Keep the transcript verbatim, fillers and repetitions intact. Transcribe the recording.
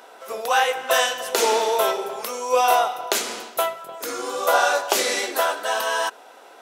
The white man's war, Rua, Rua Kinana.